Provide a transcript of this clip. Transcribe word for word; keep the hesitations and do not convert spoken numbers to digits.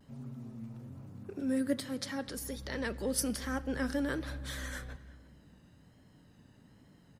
Möge Teutates sich deiner großen Taten erinnern.